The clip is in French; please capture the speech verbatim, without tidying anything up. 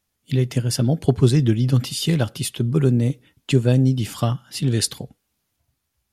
Il a été récemment proposé de l'identifier à l'artiste bolonais Giovanni di Fra Silvestro.